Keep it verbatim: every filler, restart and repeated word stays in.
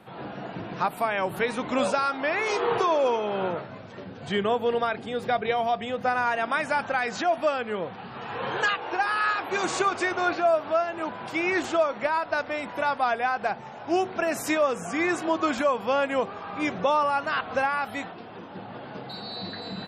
Rafael fez o cruzamento. De novo no Marquinhos, Gabriel, Robinho tá na área. Mais atrás, Geovânio. Na trave, o chute do Geovânio. Que jogada bem trabalhada. O preciosismo do Geovânio e bola na trave.